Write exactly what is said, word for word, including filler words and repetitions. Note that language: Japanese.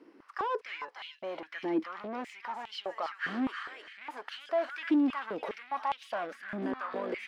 使うというメールいただいております。いかがでしょうか。はい、まず具体的に多分子どもたちさんなんだと思うんです